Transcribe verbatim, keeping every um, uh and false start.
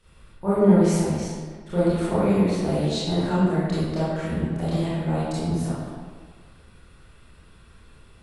Ordinary size, twenty-four years of age, and converted doctrine that he had a right to himself.